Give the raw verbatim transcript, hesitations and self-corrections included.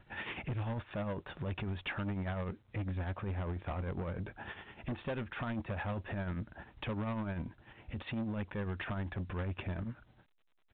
It all felt like it was turning out exactly how we thought it would. Instead of trying to help him, to Rowan, it seemed like they were trying to break him.